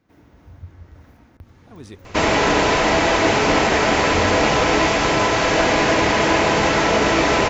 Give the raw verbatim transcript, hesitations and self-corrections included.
How is it?